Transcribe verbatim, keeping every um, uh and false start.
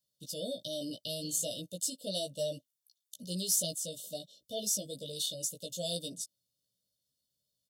Okay, um, and uh, in particular the the new set of uh, policy regulations that are driving